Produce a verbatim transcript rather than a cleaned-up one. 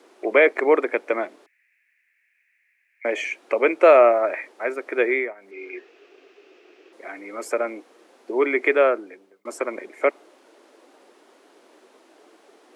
وباقي الكيبورد كانت تمام. ماشي. طب انت عايزك كده ايه يعني يعني مثلا تقول لي كده مثلا الفرق